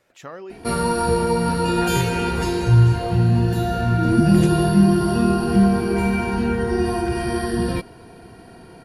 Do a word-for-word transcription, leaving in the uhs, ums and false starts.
Charlie.